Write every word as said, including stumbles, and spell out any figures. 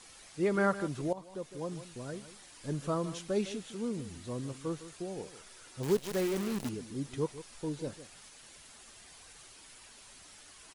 The Americans walked up one flight and found spacious rooms on the first floor, of which they immediately took possession.